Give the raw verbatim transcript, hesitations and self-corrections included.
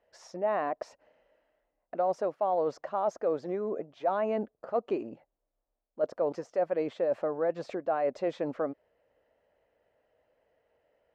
snacks. It also follows Costco's new giant cookie. Let's go to Stephanie Schiff, a registered dietitian from